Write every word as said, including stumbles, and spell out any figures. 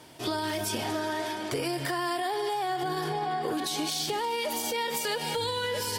Платье, ты королева, учащает сердце пульс.